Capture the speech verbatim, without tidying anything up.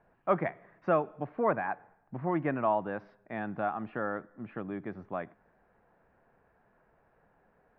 Okay, so before that, before we get into all this, and uh, I'm sure I'm sure Lucas is like,